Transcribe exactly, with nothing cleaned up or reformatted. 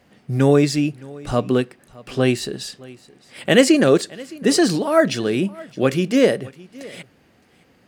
noisy public places. And as he notes, this is largely what he did.